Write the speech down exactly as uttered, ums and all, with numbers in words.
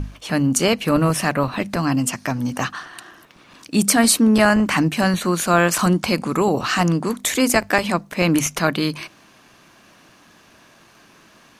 현재 변호사로 활동하는 작가입니다. 이천십 년 단편소설 선택으로 한국 추리작가협회 미스터리